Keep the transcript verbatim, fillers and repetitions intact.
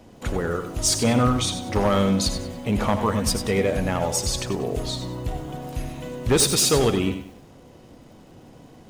where scanners, drones, and comprehensive data analysis tools. This facility